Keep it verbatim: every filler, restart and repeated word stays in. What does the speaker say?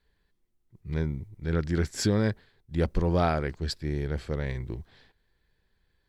nel, nella direzione di approvare questi referendum.